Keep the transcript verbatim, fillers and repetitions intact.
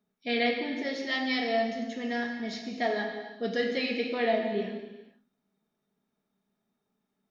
Eraikuntza islamiar garrantzitsuena meskita da, otoitz egiteko erabilia.